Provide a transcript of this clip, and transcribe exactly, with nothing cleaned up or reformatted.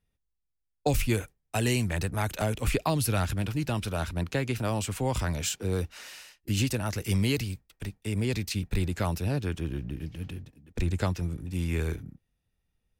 of je alleen bent, het maakt uit of je ambtsdrager bent of niet ambtsdrager bent. Kijk even naar onze voorgangers. Uh, je ziet een aantal emeriti-predikanten, hè? De, de, de, de, de, de predikanten die uh,